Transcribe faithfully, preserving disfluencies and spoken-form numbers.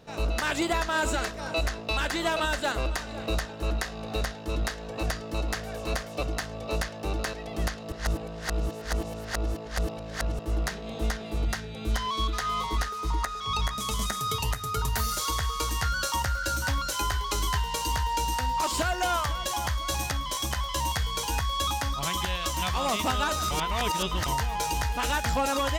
Maji Ramazan, Maji Ramazan. فقط فقط خانواده